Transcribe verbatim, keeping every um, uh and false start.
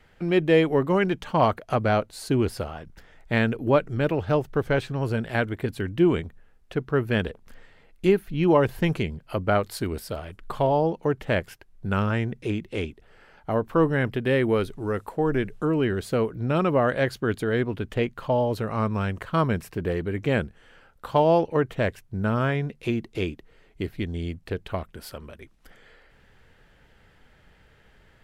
Midday, we're going to talk about suicide and what mental health professionals and advocates are doing to prevent it. If you are thinking about suicide, call or text nine eight eight. Our program today was recorded earlier, so none of our experts are able to take calls or online comments today. But again, call or text nine eight eight if you need to talk to somebody.